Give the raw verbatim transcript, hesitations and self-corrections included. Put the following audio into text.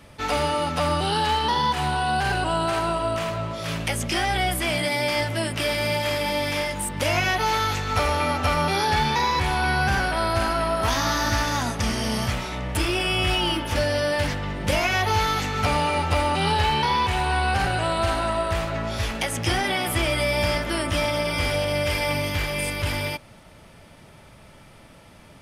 As good as it ever gets. Better, oh, oh, oh. Wilder, deeper. Better, oh, oh, oh. As good as it ever gets.